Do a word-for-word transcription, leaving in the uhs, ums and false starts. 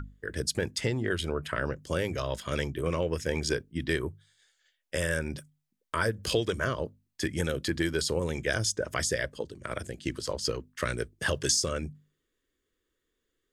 had spent ten years in retirement playing golf, hunting, doing all the things that you do. And I pulled him out to, you know, to do this oil and gas stuff. I say I pulled him out. I think he was also trying to help his son